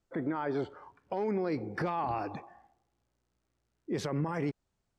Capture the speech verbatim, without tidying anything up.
recognizes only God is a mighty